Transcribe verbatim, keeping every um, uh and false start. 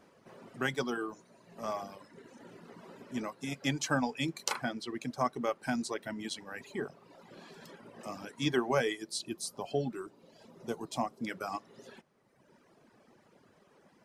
regular, uh, you know, I- internal ink pens, or we can talk about pens like I'm using right here. Uh, either way, it's it's the holder that we're talking about.